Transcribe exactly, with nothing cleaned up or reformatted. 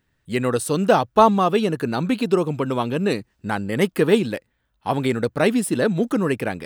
என்னோட சொந்த அப்பா அம்மாவே எனக்கு நம்பிக்கை துரோகம் பண்ணுவாங்கன்னு நான் நினைக்கவே இல்ல. அவங்க என்னோட பிரைவசில மூக்க நுழைக்கறாங்க.